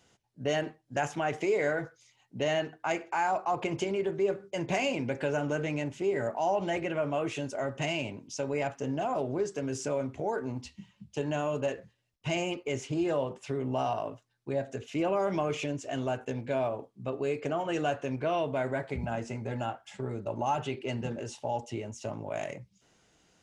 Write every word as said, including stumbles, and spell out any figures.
then that's my fear. Then I, I'll, I'll continue to be in pain because I'm living in fear. All negative emotions are pain. So we have to know, wisdom is so important to know that pain is healed through love. We have to feel our emotions and let them go. But we can only let them go by recognizing they're not true. The logic in them is faulty in some way.